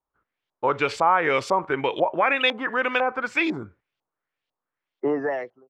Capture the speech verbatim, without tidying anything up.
or Josiah or something. But wh- why didn't they get rid of him after the season? Exactly.